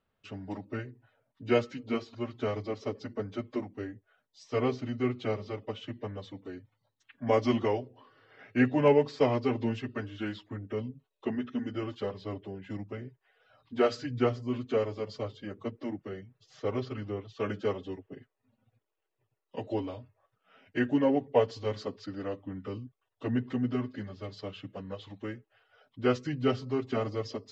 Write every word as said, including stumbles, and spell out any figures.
शंभर रुपये, जास्तीत जास्त दर चार हजार सातशे पंच्याहत्तर रुपये, सरासरी दर चार हजार पाचशे पन्नास रुपये. माजलगाव एकूण आवक सहा हजार दोनशे पंचेचाळीस क्विंटल, कमीत कमी दर चार हजार दोनशे रुपये, जास्तीत जास्त दर चार हजार सहाशे एकाहत्तर रुपये, सरासरी दर साडेचार हजार रुपये. अकोला एकूण आवक पाच हजार सातशे तेरा क्विंटल, कमीत कमी दर तीन हजार सहाशे पन्नास रुपये, जास्तीत जास्त दर चार हजार सातशे